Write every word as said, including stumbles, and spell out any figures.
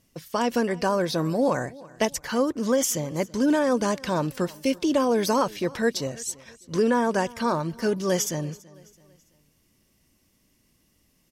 five hundred dollars or more. That's code LISTEN at Blue Nile dot com for fifty dollars off your purchase. Blue Nile dot com, code LISTEN.